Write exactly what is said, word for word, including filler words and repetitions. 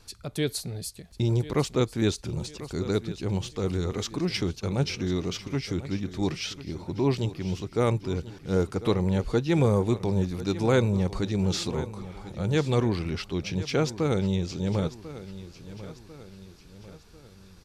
ответственности. И не просто ответственности. Когда эту тему стали раскручивать, а начали ее раскручивать люди творческие, художники, музыканты, которым необходимо выполнить в дедлайн необходимый срок. Они обнаружили, что очень часто они занимают